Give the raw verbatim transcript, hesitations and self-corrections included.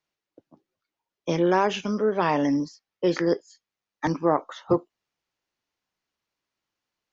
A large number of islands, islets and rocks hug the coast.